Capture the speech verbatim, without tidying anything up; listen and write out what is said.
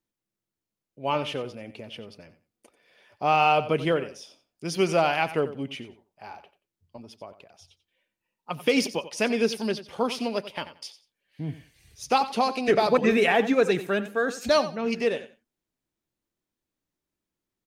Want to show his name, can't show his name. Uh, but here it is. This was uh, after a Blue Chew ad on this podcast. On Facebook, sent me this from his personal account. Hmm. Stop talking Dude, about... What, did he add you as a friend first? No, no, he didn't.